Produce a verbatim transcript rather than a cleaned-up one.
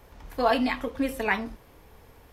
vừa ấy nè cục nít lạnh